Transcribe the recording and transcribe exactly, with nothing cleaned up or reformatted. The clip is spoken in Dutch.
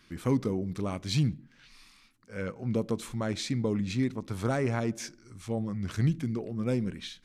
weer foto om te laten zien. Uh, omdat dat voor mij symboliseert wat de vrijheid van een genietende ondernemer is.